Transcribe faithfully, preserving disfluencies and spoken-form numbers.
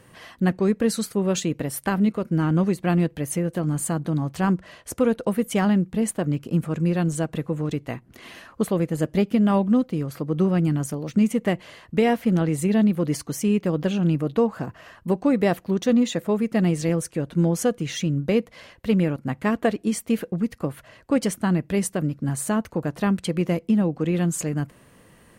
на кој присуствуваше и представникот на новоизбраниот претседател на САД Доналд Трамп, според официјален представник информиран за преговорите. Условите за прекин на огнот и ослободување на заложниците беа финализирани во дискусиите одржани во Доха, во кои беа вклучени шефовите на израелскиот Мосад и Шин Бет, премиерот на Катар и Стив Уитков, кој ќе стане представник на САД кога Трамп ќе биде инаугуриран следната